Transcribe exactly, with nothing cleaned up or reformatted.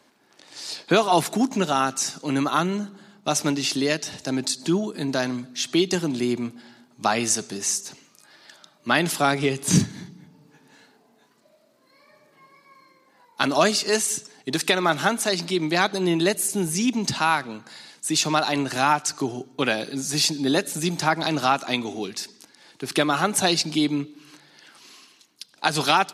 Höre auf guten Rat und nimm an, was man dich lehrt, damit du in deinem späteren Leben weise bist. Meine Frage jetzt an euch ist, ihr dürft gerne mal ein Handzeichen geben, wer hat in den letzten sieben Tagen sich schon mal einen Rat geho- oder sich in den letzten sieben Tagen einen Rat eingeholt? Ihr dürft gerne mal Handzeichen geben. Also Rat